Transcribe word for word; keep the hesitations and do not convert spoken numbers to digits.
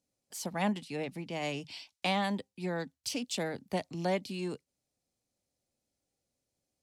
surrounded you every day, and your teacher that led you